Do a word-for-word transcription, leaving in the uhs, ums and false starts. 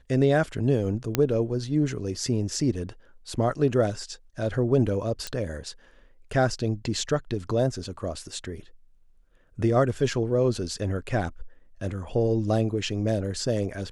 In the afternoon, the widow was usually seen seated, smartly dressed, at her window upstairs, casting destructive glances across the street. The artificial roses in her cap and her whole languishing manner saying as